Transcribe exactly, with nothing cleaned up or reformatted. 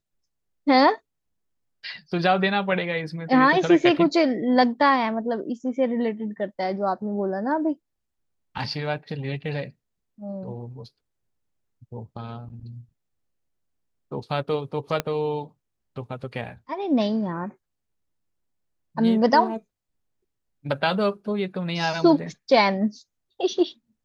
है। सुझाव देना पड़ेगा इसमें, तो ये हाँ, तो थोड़ा इसी से कठिन। कुछ लगता है, मतलब इसी से रिलेटेड करता है जो आपने बोला ना अभी। आशीर्वाद से रिलेटेड है हम्म। तो तोहफा। तोहफा तो तोहफा तो तोहफा तो क्या है? अरे नहीं यार, अब ये मैं तो बताऊं। आप बता दो अब, तो ये तो नहीं आ रहा सुख मुझे। चैन।